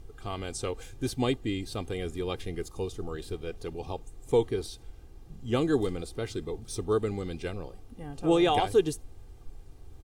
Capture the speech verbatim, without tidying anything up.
comments. So this might be something as the election gets closer, Marisa, that uh, will help focus younger women especially, but suburban women generally. Yeah, totally. Well, yeah, okay. Also just